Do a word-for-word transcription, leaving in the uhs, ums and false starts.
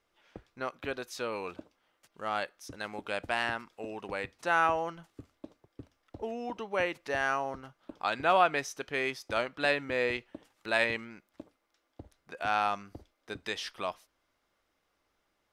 Not good at all. Right, and then we'll go bam, all the way down. All the way down. I know I missed a piece. Don't blame me. Blame the, um, the dishcloth.